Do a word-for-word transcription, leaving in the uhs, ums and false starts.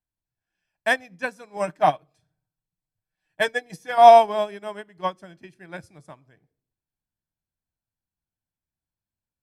and it doesn't work out. And then you say, oh, well, you know, maybe God's trying to teach me a lesson or something.